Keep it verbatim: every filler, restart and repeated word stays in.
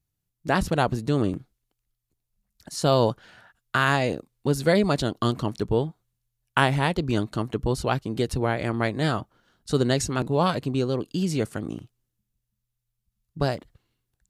That's what I was doing. So I was very much un- uncomfortable. I had to be uncomfortable so I can get to where I am right now. So the next time I go out, it can be a little easier for me. But